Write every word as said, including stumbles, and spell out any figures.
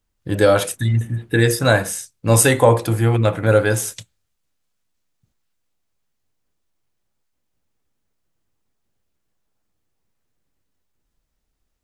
E daí eu acho que tem esses três finais. Não sei qual que tu viu na primeira vez.